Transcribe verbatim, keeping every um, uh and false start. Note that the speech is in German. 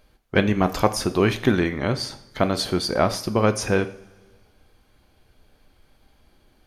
Wenn die Matratze durchgelegen ist, kann es fürs Erste bereits helfen